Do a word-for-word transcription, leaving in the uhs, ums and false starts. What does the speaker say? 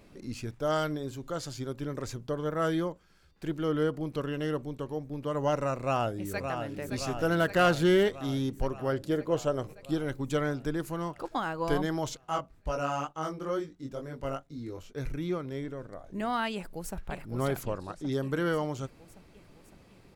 Y si están en sus casas, si no tienen receptor de radio, doble u doble u doble u punto rionegro punto com punto a r barra radio. Exactamente. Y si están en la calle y por cualquier cosa nos quieren escuchar en el teléfono, ¿cómo hago? Tenemos app para Android y también para iOS. Es Río Negro Radio. No hay excusas para excusas. No hay forma. Y en breve vamos a...